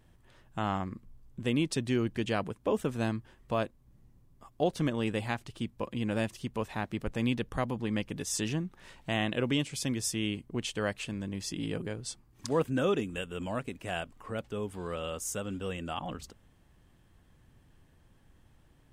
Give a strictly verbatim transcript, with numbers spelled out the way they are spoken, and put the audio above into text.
Um, they need to do a good job with both of them, but ultimately they have to keep, you know, they have to keep both happy, but they need to probably make a decision, and it'll be interesting to see which direction the new C E O goes. Worth noting that the market cap crept over uh, seven billion dollars.